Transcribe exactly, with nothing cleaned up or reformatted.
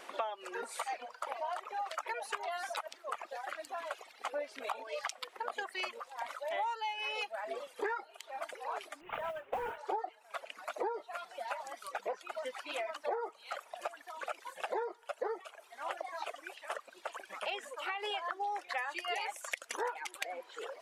Bums. Come, Sophie. Where's me? Come, Sophie. Wally. Just here. Is Kelly at the water? Yes. Yeah, there she is.